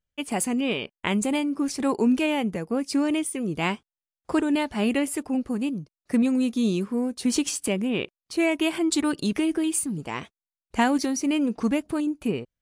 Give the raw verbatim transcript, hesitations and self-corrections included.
자산을 안전한 곳으로 옮겨야 한다고 조언했습니다. 코로나 바이러스 공포는 금융위기 이후 주식시장을 최악의 한 주로 이끌고 있습니다. 다우존스는 구백 포인트,